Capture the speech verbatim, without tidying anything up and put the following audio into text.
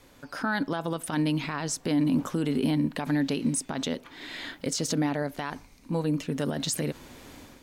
Our current level of funding has been included in Governor Dayton's budget. It's just a matter of that moving through the legislative